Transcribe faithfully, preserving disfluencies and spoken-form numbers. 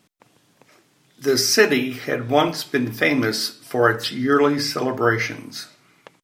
The city had once been famous for its yearly celebrations.